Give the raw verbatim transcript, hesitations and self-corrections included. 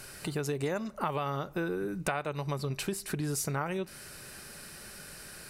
ich ja sehr gern, aber äh, da dann nochmal so ein Twist für dieses Szenario.